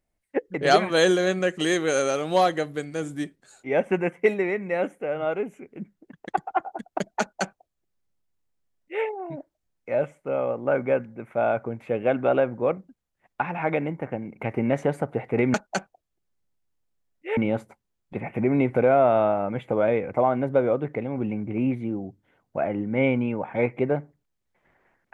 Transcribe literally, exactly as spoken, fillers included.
يا الدنيا عم ايه اللي منك ليه بقى؟ انا معجب بالناس دي. يا اسطى ده تقل مني يا اسطى، يا نهار اسود. يا اسطى والله بجد، فكنت شغال بقى لايف جارد. احلى حاجه ان انت كان كانت الناس يا اسطى بتحترمني يا اسطى، بتحترمني بطريقه مش طبيعيه. طبعا الناس بقى بيقعدوا يتكلموا بالانجليزي و... والماني وحاجات كده.